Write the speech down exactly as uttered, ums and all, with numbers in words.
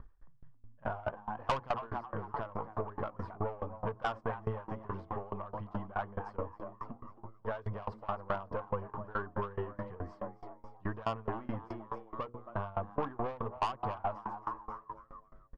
Uh, helicopters are kind of before we got this rolling. They're fascinating me. I think they're just rolling R P G magnets. So guys and gals flying around, definitely very brave because you're down in the weeds. But uh, before you roll into the podcast,